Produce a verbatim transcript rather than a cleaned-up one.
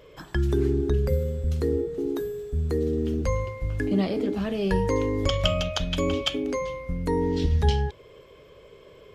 얘나 애들 바래.